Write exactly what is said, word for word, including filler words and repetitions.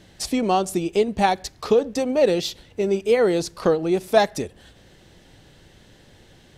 next few months, the impact could diminish in the areas currently affected.